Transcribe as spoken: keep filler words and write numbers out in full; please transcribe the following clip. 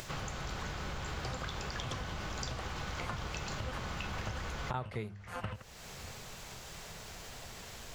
Ah, ok.